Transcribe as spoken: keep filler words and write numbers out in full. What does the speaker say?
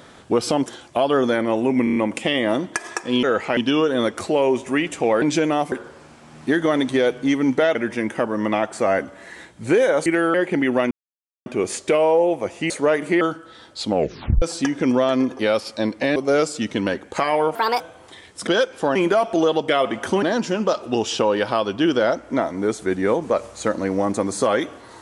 with something other than an aluminum can, and you do it in a closed retort engine off, you're going to get even better hydrogen carbon monoxide. This heater can be run to a stove, a heat right here, smoke. This you can run, yes, and with this you can make power from it. It's good for cleaned up a little, got to be clean engine, but we'll show you how to do that. Not in this video, but certainly ones on the site.